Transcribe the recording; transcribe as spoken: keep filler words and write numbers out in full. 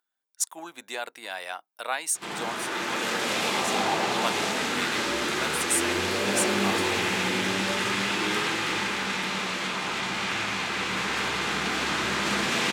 school വിദ്യാർത്ഥിയായ rice Johnson